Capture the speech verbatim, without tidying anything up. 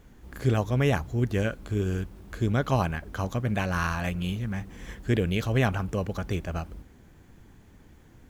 คือเราก็ไม่อยากพูดเยอะคือคือเมื่อก่อนอ่ะเขาก็เป็นดาราอะไรอย่างงี้ใช่ไหมคือเดี๋ยวนี้เขาพยายามทำตัวปกติแต่แบบ